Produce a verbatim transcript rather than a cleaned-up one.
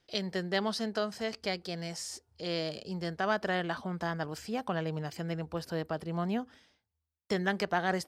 Entendemos entonces que a quienes eh, intentaba atraer la Junta de Andalucía con la eliminación del impuesto de patrimonio tendrán que pagar